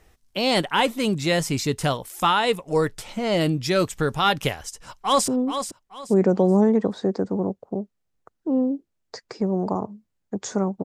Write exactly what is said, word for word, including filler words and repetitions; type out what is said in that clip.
And I think Jesse should tell five or ten jokes per podcast. Also, 음, also, also. 오히려 너무 할 일이 없을 때도 그렇고, 음, 특히 뭔가 외출하고